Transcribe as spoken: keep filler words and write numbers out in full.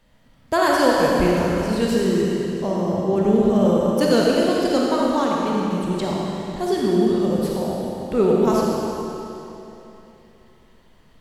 当然是有改编啦，可是就是呃，我如何这个应该说这个漫画里面的女主角，她是如何从对我画什么